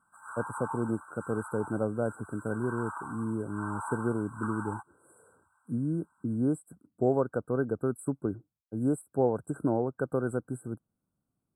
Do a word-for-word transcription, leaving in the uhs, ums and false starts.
Это сотрудник, который стоит на раздаче, контролирует и э, сервирует блюда. И есть повар, который готовит супы. Есть повар-технолог, который записывает